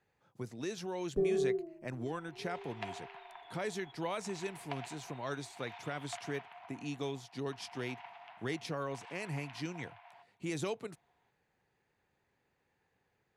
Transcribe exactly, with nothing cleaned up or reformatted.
with Liz Rose Music and Warner Chappell Music. Kaiser draws his influences from artists like Travis Tritt, the Eagles, George Strait, Ray Charles, and Hank Junior He has opened